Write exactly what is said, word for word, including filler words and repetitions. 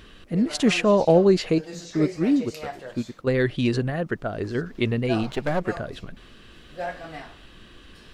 And Mister Shaw always hastens to agree with those who declare he is an advertiser in an age of advertisement. You gotta come now.